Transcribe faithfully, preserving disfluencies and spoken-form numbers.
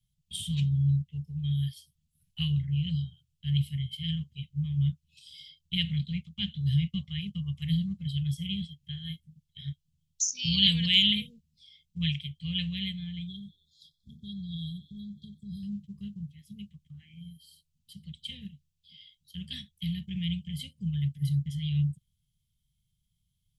son un poco más aburridos a, a diferencia de lo que es mi mamá. Y de pronto mi papá, tú ves a mi papá y mi papá parece una persona seria, sentada y ajá, Sí, todo le la verdad huele, que o el que todo le huele, nada le llega. Y cuando ya de pronto coges un poco de confianza, mi papá es súper chévere. Solo que ajá, es la primera impresión, como la impresión que se llevan